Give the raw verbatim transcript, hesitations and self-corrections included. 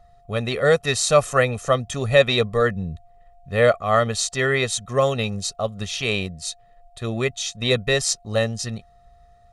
When the earth is suffering from too heavy a burden, there are mysterious groanings of the shades, to which the abyss lends an